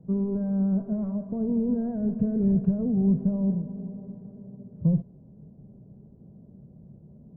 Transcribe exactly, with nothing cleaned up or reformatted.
إنا أعطيناك الكوثر